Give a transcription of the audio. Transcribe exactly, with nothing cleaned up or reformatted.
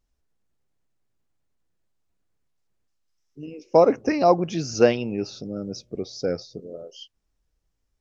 E fora que tem algo de zen nisso, né? Nesse processo, eu acho.